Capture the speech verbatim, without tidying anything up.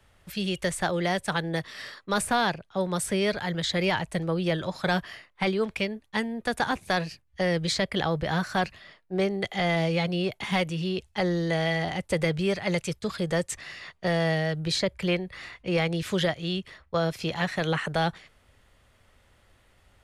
فيه تساؤلات عن مسار أو مصير المشاريع التنموية الأخرى. هل يمكن أن تتأثر بشكل أو بآخر من يعني هذه التدابير التي اتخذت بشكل يعني فجائي وفي آخر لحظة؟